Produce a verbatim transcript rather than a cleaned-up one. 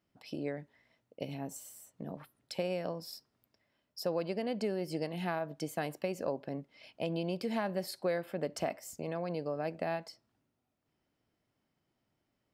up here. It has no tails. So what you're going to do is you're going to have Design Space open, and you need to have the square for the text. You know when you go like that?